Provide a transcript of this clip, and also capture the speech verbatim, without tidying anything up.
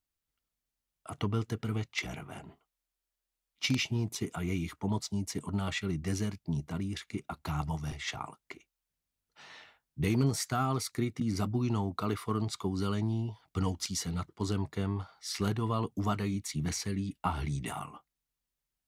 A to byl teprve červen. Číšníci a jejich pomocníci odnášeli dezertní talířky a kávové šálky. Damon stál skrytý za bujnou kalifornskou zelení, pnoucí se nad pozemkem, sledoval uvadající veselí a hlídal.